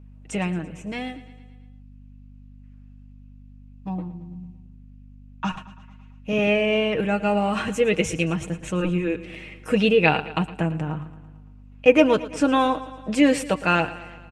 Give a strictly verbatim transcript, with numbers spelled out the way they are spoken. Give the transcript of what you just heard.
違いなんですね。うん、あ、へえ、裏側初めて知りました。そういう区切りがあったんだ。え、でも、そのジュースとか